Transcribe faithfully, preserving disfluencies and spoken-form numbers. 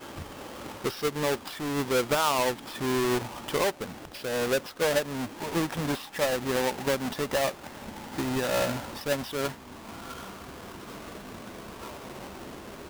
the signal to the valve to to open. So let's go ahead and we can just try it here. We'll go ahead and take out the uh, sensor.